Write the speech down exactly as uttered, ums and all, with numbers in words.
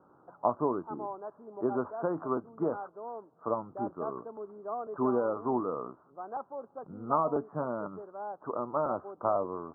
Authority is a sacred gift from people to their rulers, not a chance to amass power